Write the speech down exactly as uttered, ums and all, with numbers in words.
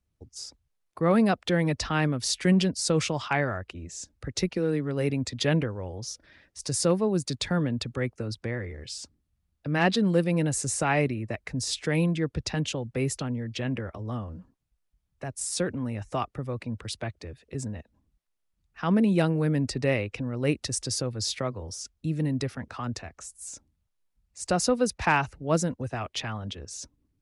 Growing up during a time of stringent social hierarchies, particularly relating to gender roles, Stasova was determined to break those barriers. Imagine living in a society that constrained your potential based on your gender alone. That's certainly a thought-provoking perspective, isn't it? How many young women today can relate to Stasova's struggles, even in different contexts? Stasova's path wasn't without challenges.